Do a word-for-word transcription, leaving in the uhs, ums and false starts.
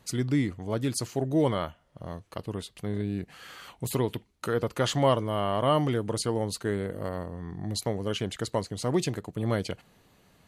следы владельца фургона, который, собственно, и устроил этот кошмар на Рамбле барселонской. Мы снова возвращаемся к испанским событиям, как вы понимаете.